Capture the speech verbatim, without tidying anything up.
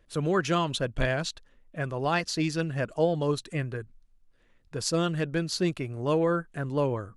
Some more joms had passed, and the light season had almost ended. The sun had been sinking lower and lower.